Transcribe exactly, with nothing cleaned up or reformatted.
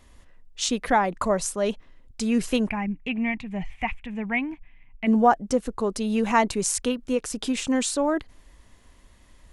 she cried coarsely. "Do you think I'm ignorant of the theft of the ring, and what difficulty you had to escape the executioner's sword?"